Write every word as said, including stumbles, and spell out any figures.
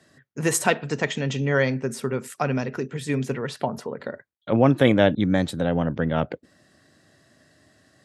this type of detection engineering that sort of automatically presumes that a response will occur. And one thing that you mentioned that I want to bring up,